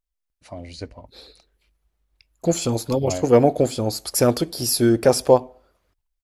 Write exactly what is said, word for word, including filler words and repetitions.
Enfin, je sais pas. Confiance, non, moi je trouve Ouais. vraiment confiance. Parce que c'est un truc qui se casse pas.